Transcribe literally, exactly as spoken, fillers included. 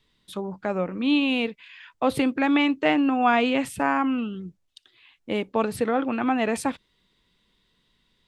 o busca dormir, o simplemente no hay esa, mm, eh, por decirlo de alguna manera, esa